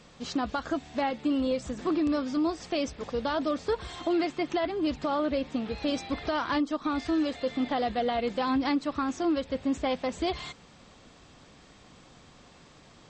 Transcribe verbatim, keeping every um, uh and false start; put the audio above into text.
bakıp ve dinleyirsiniz. Bugün mövzumuz Facebook'tu. Daha doğrusu universitetlerin virtual reytingi. Facebook'ta en çok hansı universitetin tələbələridir, en çok hansı universitetin səhifəsi